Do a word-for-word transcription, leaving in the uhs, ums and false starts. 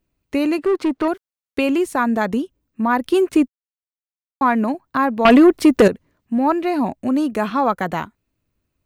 ᱛᱮᱞᱮᱜᱩ ᱪᱤᱛᱟᱹᱨ ᱯᱮᱞᱤ ᱥᱟᱱᱫᱟᱫᱤ, ᱢᱟᱨᱠᱤᱱ ᱪᱤᱛᱟᱹᱨ ᱤᱱᱯᱷᱟᱨᱱᱳ ᱟᱨ ᱵᱚᱞᱤᱣᱩᱰ ᱪᱤᱛᱟᱹᱨ ᱢᱚᱱ ᱨᱮᱦᱚᱸ ᱩᱱᱤᱭ ᱜᱟᱦᱟᱣ ᱟᱠᱟᱫᱟ ᱾